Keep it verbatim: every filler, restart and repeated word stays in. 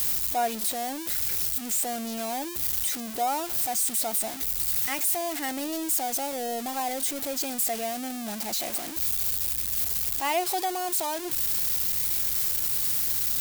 باریتون، یوفونیوم، توبا و سوسافون. عکس همه این سازها رو ما قراره توی پیج اینستاگراممون منتشر کنیم. برای خود ما هم سوال